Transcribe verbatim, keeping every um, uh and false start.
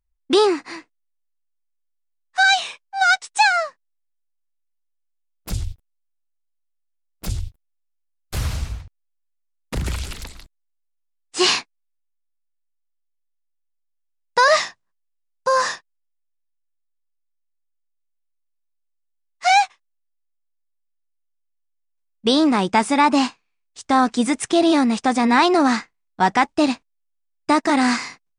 リン。はい、マキちゃん。ち。あ、あ。え？リンがいたずらで、人を傷つけるような人じゃないのは、わかってる。だから、